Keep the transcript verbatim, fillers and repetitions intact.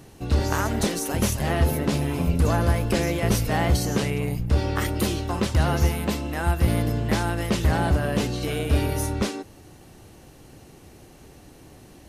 I'm just like Stephanie. Do I like her? Yeah, especially. I keep on loving and loving and loving other days.